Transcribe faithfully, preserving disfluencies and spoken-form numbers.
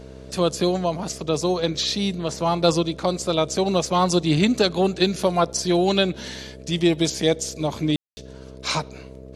Situation, warum hast du da so entschieden, was waren da so die Konstellationen, was waren so die Hintergrundinformationen, die wir bis jetzt noch nicht hatten.